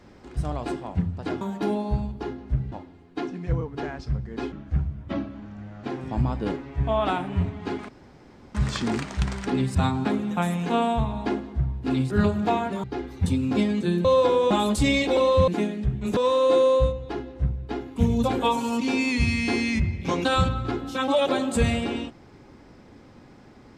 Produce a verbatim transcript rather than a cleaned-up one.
三位老师好，大家好。好，今天为我们带来什么歌曲？黄妈的。请。你上海好，你是花了，今年是好气候天空，鼓动风雨，梦到向我灌醉。